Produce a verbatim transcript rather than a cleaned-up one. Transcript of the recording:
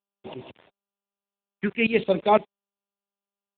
क्योंकि ये सरकार